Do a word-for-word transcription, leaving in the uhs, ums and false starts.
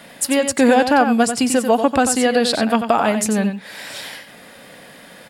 Was wir jetzt gehört haben, was diese Woche passiert ist, einfach bei Einzelnen.